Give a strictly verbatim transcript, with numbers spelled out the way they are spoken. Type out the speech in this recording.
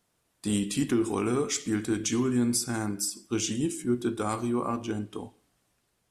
Die Titelrolle spielte Julian Sands, Regie führte Dario Argento.